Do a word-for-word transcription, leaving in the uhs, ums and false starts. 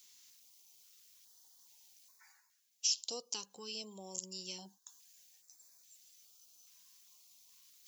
что такое молния